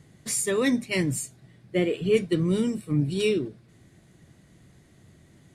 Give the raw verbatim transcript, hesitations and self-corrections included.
So intense that it hid the moon from view.